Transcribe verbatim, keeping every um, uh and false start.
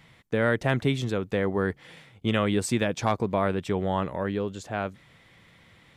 There are temptations out there where, you know, you'll see that chocolate bar that you'll want, or you'll just have